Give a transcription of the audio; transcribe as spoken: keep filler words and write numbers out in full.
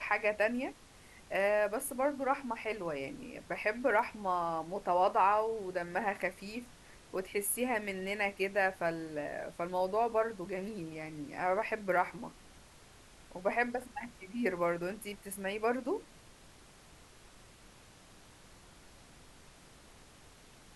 حاجة تانية. آه، بس برضو رحمة حلوة، يعني بحب رحمة متواضعة ودمها خفيف وتحسيها مننا كده، فال... فالموضوع برضو جميل يعني. انا بحب رحمة وبحب اسمع كتير برضو. انتي بتسمعي برضو؟